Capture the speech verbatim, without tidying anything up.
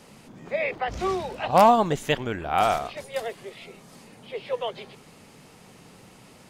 Hé, hey, Passou! Oh, mais ferme-la! J'ai bien réfléchi. J'ai sûrement dit...